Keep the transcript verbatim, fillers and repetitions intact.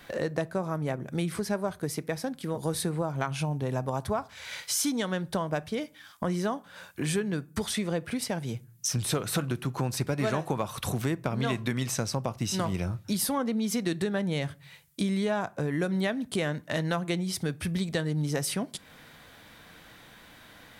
euh, d'accord amiable. Mais il faut savoir que ces personnes qui vont recevoir l'argent des laboratoires signent en même temps un papier en disant « je ne poursuivrai plus Servier ». C'est une solde de tout compte. C'est pas des voilà. gens qu'on va retrouver parmi non. les deux mille cinq cents parties civiles. Hein. Ils sont indemnisés de deux manières. Il y a euh, l'Omniam, qui est un, un organisme public d'indemnisation.